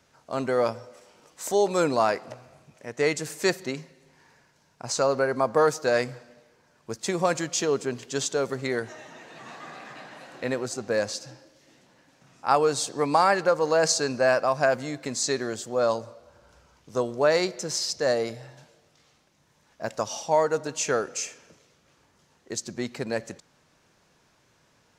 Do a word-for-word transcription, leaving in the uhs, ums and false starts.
under a full moonlight. At the age of fifty, I celebrated my birthday with two hundred children just over here, and it was the best. I was reminded of a lesson that I'll have you consider as well. The way to stay at the heart of the church is to be connected.